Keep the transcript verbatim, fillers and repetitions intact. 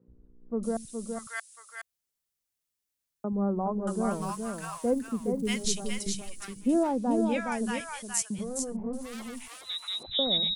Program, program, program. Somewhere long ago, then she continued. Here I lie, here I lie.